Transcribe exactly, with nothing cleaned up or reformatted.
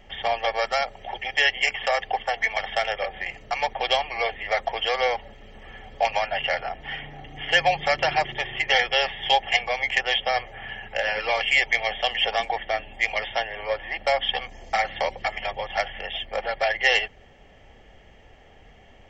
سال و بعد حدود یک ساعت گفتن بیمارستان رازی، اما کدام رازی و کجا رو عنوان نکردم. سوم ساعت هفت و سی دقیقه صبح هنگامی که داشتم راهی بیمارستان میشدن گفتن بیمارستان رازی بخش اعصاب امین‌آباد هستش و در برگه